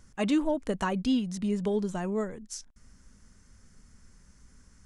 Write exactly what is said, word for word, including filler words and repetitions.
I do hope that thy deeds be as bold as thy words.